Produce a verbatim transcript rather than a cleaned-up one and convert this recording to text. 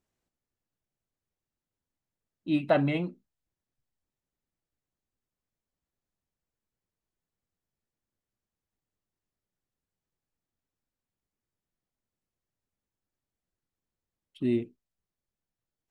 Y también, sí.